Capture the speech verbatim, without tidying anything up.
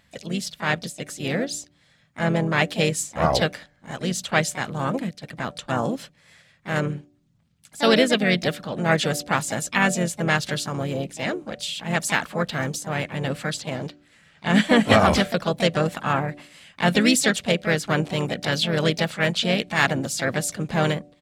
at least five to six years. Um, in my case, wow. I took at least twice that long. I took about twelve. Um, so it is a very difficult and arduous process, as is the Master Sommelier exam, which I have sat four times, so I, I know firsthand uh, wow. how difficult they both are. Uh, the research paper is one thing that does really differentiate that and the service component.